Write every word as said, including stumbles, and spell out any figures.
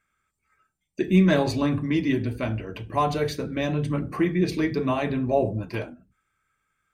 The emails link Media Defender to projects that management previously denied involvement in.